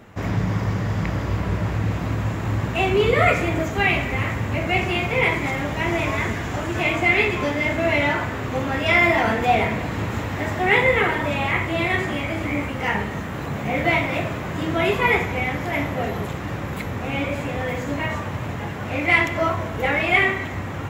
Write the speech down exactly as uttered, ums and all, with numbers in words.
En mil novecientos cuarenta, el presidente Lázaro Cárdenas oficializó el veinticuatro de febrero como Día de la Bandera. Los colores de la bandera tienen los siguientes significados. El verde simboliza la esperanza del pueblo en el destino de su raza. El blanco, la unidad.